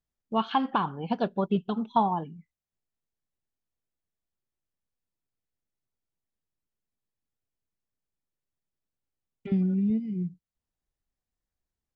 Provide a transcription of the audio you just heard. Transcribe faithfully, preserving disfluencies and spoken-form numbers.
ว่าขั้นต่ำเลยถ้าเกิดโปรตีนต้องพออะไรอย่างเงี้ยอืม